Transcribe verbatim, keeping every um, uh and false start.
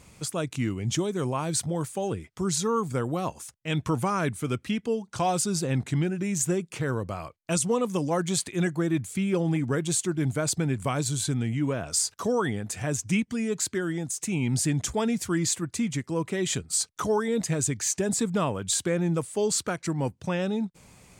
just like you, enjoy their lives more fully, preserve their wealth, and provide for the people, causes, and communities they care about. As one of the largest integrated fee-only registered investment advisors in the U S, Corient has deeply experienced teams in twenty-three strategic locations. Corient has extensive knowledge spanning the full spectrum of planning,